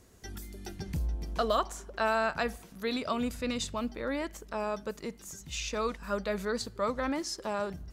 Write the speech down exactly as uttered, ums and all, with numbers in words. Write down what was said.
A lot. Uh, I've really only finished one period, uh, but it showed how diverse the program is. Uh,